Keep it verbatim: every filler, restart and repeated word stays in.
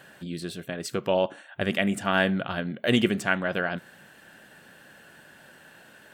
users for fantasy football. I think anytime, um, any given time rather, I'm